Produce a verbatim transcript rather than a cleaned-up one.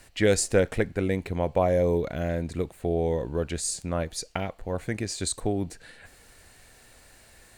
just uh, click the link in my bio and look for Roger Snipes app, or I think it's just called